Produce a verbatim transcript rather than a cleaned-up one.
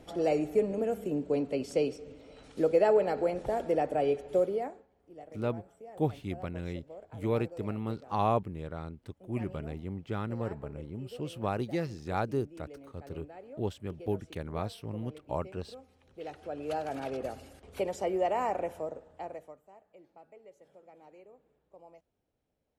La edición número cincuenta y seis, lo que da buena cuenta de la trayectoria y la relevancia. कोही बनाई your तिमन मंज आब नेरान तो कुल बनायम जानवर बनायम सोस वारिया ज्यादा तत खतर ओस में board canvas सोनमुत orders de la actualidad ganadera que nos ayudará a reforzar el papel del sector ganadero como